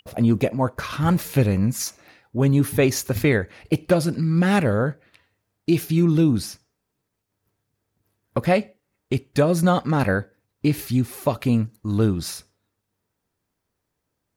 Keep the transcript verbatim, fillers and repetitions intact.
and you'll get more confidence when you face the fear. It doesn't matter if you lose. Okay? It does not matter if you fucking lose.